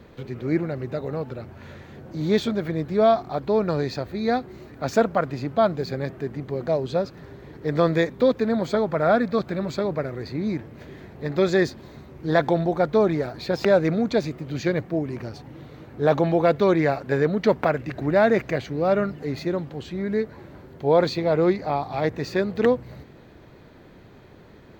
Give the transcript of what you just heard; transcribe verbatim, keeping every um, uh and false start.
sustituir una mitad con otra. Y eso en definitiva a todos nos desafía a ser participantes en este tipo de causas, en donde todos tenemos algo para dar y todos tenemos algo para recibir. Entonces, la convocatoria, ya sea de muchas instituciones públicas, la convocatoria desde muchos particulares que ayudaron e hicieron posible poder llegar hoy a, a este centro,